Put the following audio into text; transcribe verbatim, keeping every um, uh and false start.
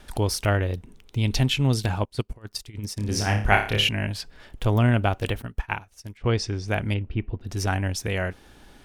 school started, the intention was to help support students and design practitioners to learn about the different paths and choices that made people the designers they are.